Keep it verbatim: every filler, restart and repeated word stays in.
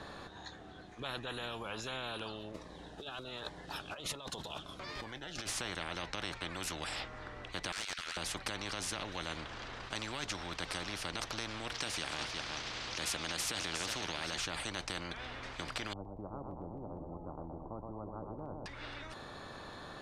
بهدلة وعزال ويعني عيش لا تطاق. ومن أجل السير على طريق النزوح يتعين سكان غزة أولا أن يواجهوا تكاليف نقل مرتفعة. ليس من السهل العثور على شاحنة يمكنها استيعاب جميع المتعلقات والعائلات.